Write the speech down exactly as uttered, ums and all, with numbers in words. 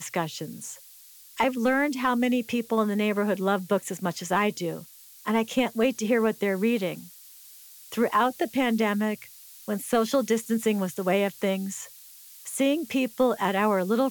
discussions. I've learned how many people in the neighborhood love books as much as I do, and I can't wait to hear what they're reading. Throughout the pandemic, when social distancing was the way of things, seeing people at our little